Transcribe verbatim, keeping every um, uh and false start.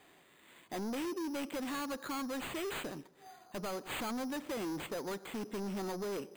And maybe they could have a conversation about some of the things that were keeping him awake.